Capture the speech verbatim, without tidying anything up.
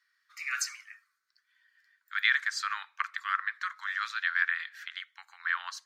Ti grazie mille. Devo dire che sono particolarmente orgoglioso di avere Filippo come ospite.